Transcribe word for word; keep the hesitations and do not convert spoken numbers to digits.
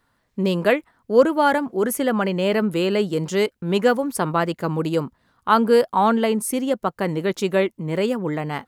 நீங்கள் ஒரு வாரம் ஒரு சில மணி நேரம் வேலை என்று மிகவும் சம்பாதிக்க முடியும், அங்கு ஆன்லைன் சிறிய பக்க நிகழ்ச்சிகள் நிறைய உள்ளன.